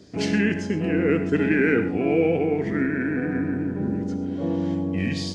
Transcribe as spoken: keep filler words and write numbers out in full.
Чуть не тревожит.